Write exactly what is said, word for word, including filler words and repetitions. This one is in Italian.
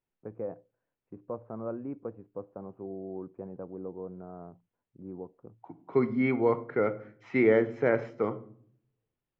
perché si spostano da lì, poi si spostano sul pianeta quello con uh, gli Ewok. Con gli Ewok, sì, è il sesto.